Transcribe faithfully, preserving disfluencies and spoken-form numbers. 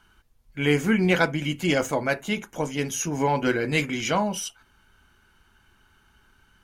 Les vulnérabilités informatiques proviennent souvent de la négligence